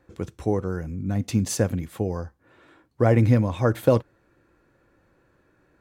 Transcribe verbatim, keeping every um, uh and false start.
with Porter in nineteen seventy-four, writing him a heartfelt